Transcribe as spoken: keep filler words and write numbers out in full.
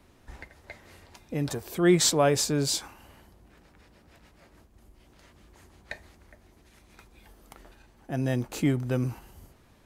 into three slices. And then cube them